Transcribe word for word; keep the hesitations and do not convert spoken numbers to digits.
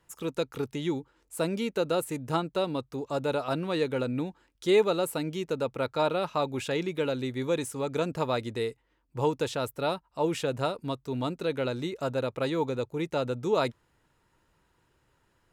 ಸಂಸ್ಕೃತ ಕೃತಿಯು ಸಂಗೀತದ ಸಿದ್ಧಾಂತ ಮತ್ತು ಅದರ ಅನ್ವಯಗಳನ್ನು ಕೇವಲ ಸಂಗೀತದ ಪ್ರಕಾರ ಹಾಗೂ ಶೈಲಿಗಳಲ್ಲಿ ವಿವರಿಸುವ ಗ್ರಂಥವಾಗಿದೆ, ಭೌತಶಾಸ್ತ್ರ, ಔಷಧ ಮತ್ತು ಮಂತ್ರಗಳಲ್ಲಿ ಅದರ ಪ್ರಯೋಗದ ಕುರಿತಾದದ್ದೂ ಆಗಿದೆ.